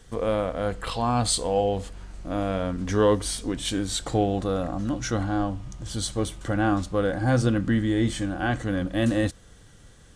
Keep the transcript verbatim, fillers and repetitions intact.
a, a class of um, drugs which is called, uh, I'm not sure how this is supposed to be pronounced, but it has an abbreviation, acronym, N S